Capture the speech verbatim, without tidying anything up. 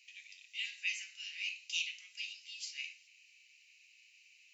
You know, for example, right, get a proper English, like